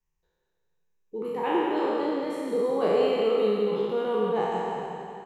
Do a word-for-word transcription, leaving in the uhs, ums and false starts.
وبيتعامل بقى قدّام الناس إن هو إيه، الراجل المحترم بقى.